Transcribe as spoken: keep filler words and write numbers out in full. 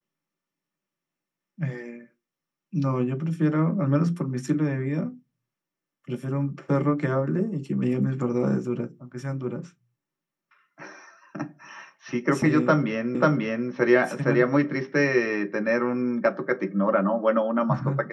Eh, no, yo prefiero, al menos por mi estilo de vida, prefiero un perro que hable y que me diga mis verdades duras, aunque sean duras. Sí, creo que yo Sí, también, también sería, sí, sería no. muy triste tener un gato que te ignora, ¿no? Bueno, una mascota